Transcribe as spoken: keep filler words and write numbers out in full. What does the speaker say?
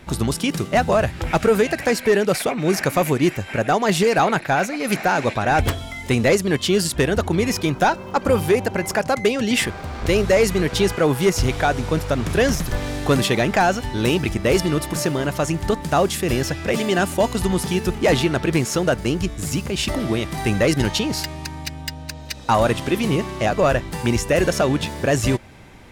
do Mosquito é agora. Aproveita que tá esperando a sua música favorita pra dar uma geral na casa e evitar água parada. Tem dez minutinhos esperando a comida esquentar? Aproveita pra descartar bem o lixo. Tem dez minutinhos pra ouvir esse recado enquanto tá no trânsito? Quando chegar em casa, lembre que dez minutos por semana fazem total diferença pra eliminar focos do mosquito e agir na prevenção da dengue, zika e chikungunya. Tem dez minutinhos? A hora de prevenir é agora. Ministério da Saúde, Brasil.